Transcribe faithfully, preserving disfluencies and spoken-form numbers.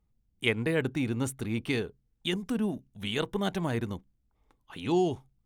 എന്റെ അടുത്ത് ഇരുന്ന സ്ത്രീക്ക് എന്തൊരു വിയർപ്പുനാറ്റമായിരുന്നു, അയ്യോ.